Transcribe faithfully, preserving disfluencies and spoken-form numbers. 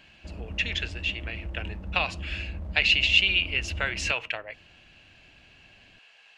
or tutors that she may have done in the past. Actually, she is very self-directed.